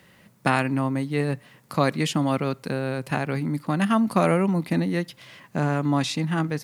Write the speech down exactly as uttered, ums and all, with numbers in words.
برنامه کاری شما رو طراحی میکنه، هم کارا رو ممکنه یک ماشین هم